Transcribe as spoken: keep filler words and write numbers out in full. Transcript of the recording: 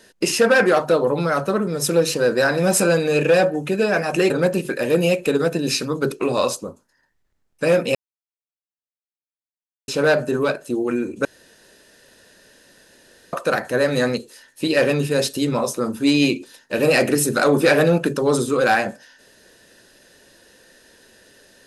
الشباب يعتبر هم يعتبروا بيمثلوا الشباب، يعني مثلا الراب وكده، يعني هتلاقي الكلمات اللي في الاغاني هي الكلمات اللي الشباب بتقولها اصلا. فاهم يعني؟ الشباب دلوقتي وال... اكتر على الكلام يعني. في اغاني فيها شتيمه اصلا، في اغاني اجريسيف قوي، في اغاني ممكن تبوظ الذوق العام.